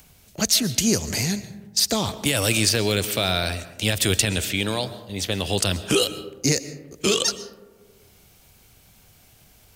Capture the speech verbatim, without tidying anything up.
What's your deal, man? Stop. Yeah, like you said, what if uh, you have to attend a funeral and you spend the whole time... Yeah.